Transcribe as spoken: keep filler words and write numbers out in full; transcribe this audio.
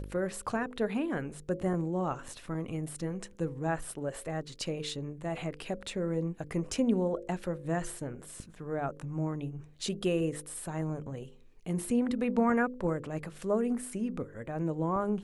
first clapped her hands, but then lost for an instant the restless agitation that had kept her in a continual effervescence throughout the morning. She gazed silently and seemed to be borne upward like a floating seabird on the long